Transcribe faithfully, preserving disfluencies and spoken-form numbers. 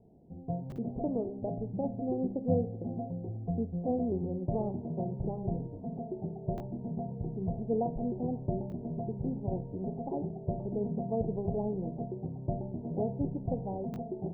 Determine that professional integration through training and grants for employment. In developing countries, it involves in the fight against avoidable blindness, working to provide